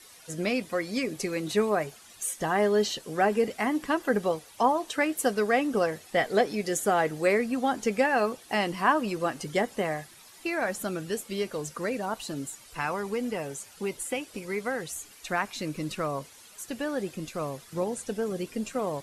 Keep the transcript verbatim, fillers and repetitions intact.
is made for you to enjoy. Stylish, rugged, and comfortable, all traits of the Wrangler that let you decide where you want to go and how you want to get there. Here are some of this vehicle's great options: power windows with safety reverse, traction control, stability control, roll stability control,